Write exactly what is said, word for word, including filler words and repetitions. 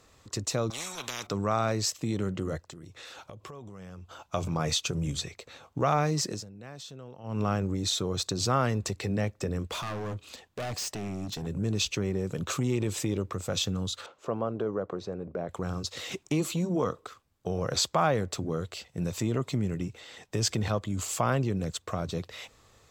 to tell you about the Rise Theater Directory, a program of Maestra Music. Rise is a national online resource designed to connect and empower backstage and administrative and creative theater professionals from underrepresented backgrounds. If you work or aspire to work in the theater community, this can help you find your next project